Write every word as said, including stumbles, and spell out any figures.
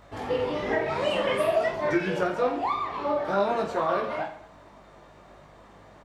Did you touch them? I want to try.